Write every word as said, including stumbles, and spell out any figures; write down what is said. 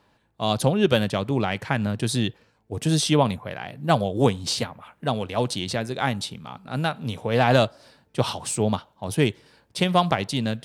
呃，从日本的角度来看呢，就是我就是希望你回来，让我问一下嘛，让我了解一下这个案情嘛。啊、那你回来了就好说嘛。好，所以千方百计呢，